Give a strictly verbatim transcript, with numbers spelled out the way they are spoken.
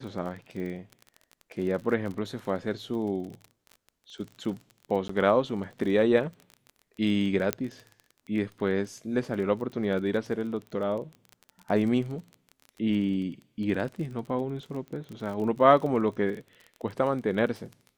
eso, ¿sabes? Que, que ella, por ejemplo, se fue a hacer su, su, su posgrado, su maestría allá, y gratis. Y después le salió la oportunidad de ir a hacer el doctorado ahí mismo, y, y gratis, no pagó ni un solo peso. O sea, uno paga como lo que cuesta mantenerse.